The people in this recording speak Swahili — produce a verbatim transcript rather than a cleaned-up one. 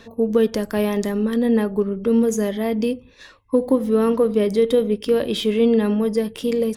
kubwa itakayoandamana na gurudumu za radi, huku viwango vya joto vikiwa ishirini na moja kile